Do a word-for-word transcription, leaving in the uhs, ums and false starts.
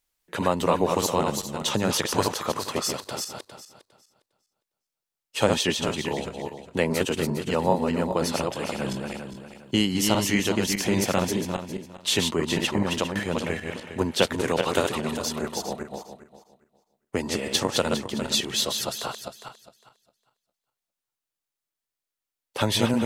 그만두라고 호소하는 천연색 포스트가 붙어있었다. 현실적이고 냉소적인 영어 문명권 사람들에게는 이 이상주의적인 스페인 사람들이 진부해진 혁명적 표현을 문자 그대로 받아들이는 모습을 보고 왠지 애처롭다는 느낌을 지울 수 없었다. 당신은